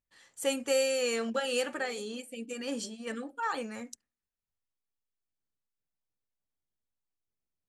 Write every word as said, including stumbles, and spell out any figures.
sem ter um banheiro para ir, sem ter energia, não vai, né?